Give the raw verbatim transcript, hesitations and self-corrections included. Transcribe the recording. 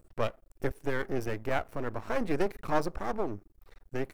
But if there is a gap funder behind you, they could cause a problem. They